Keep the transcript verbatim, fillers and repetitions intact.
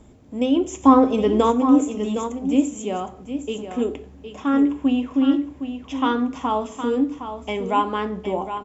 Names found in the nominees' list this year include Tan Hwee Hwee, Cham Tao Soon, and Raman Daud.